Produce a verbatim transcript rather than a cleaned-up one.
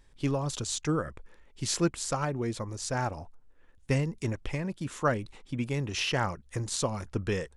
He lost a stirrup. He slipped sideways on the saddle. Then, in a panicky fright, he began to shout and saw at the bit.